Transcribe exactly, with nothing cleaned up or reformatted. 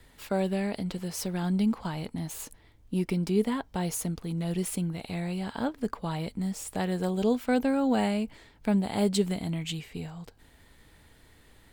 further into the surrounding quietness, you can do that by simply noticing the area of the quietness that is a little further away from the edge of the energy field.